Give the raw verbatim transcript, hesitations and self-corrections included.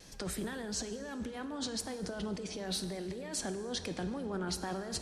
Final. Enseguida ampliamos esta y otras noticias del día. Saludos, ¿qué tal? Muy buenas tardes.